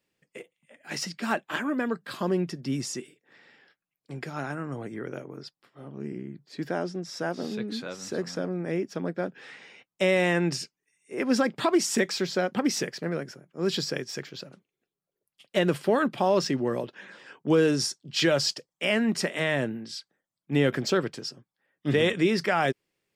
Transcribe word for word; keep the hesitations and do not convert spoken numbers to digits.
I said, God, I remember coming to D C. And God, I don't know what year that was. Probably two thousand seven, six, seven, six, seven, eight, something like that. And it was like probably six or seven, probably six, maybe like seven. Let's just say it's six or seven. And the foreign policy world was just end to end neoconservatism. Mm-hmm. They, these guys